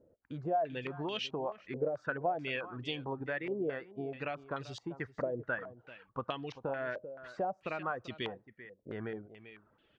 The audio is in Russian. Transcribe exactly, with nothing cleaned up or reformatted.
идеально легло, что игра со Львами в День Благодарения и игра с Канзас-Сити в прайм-тайм. Потому что вся страна теперь, я имею в виду,